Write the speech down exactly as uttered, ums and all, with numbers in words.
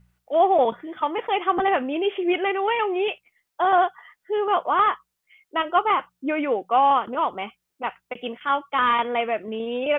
โอ้โฮคือเขาไม่เคยทำอะไรแบบนี้ในชีวิตเลยนะเว้ยเอางี้เออคือแบบว่านางก็แบบอยู่ๆก็นึกออกไหมแบบไปกินข้าวกันอะไรแบบนี้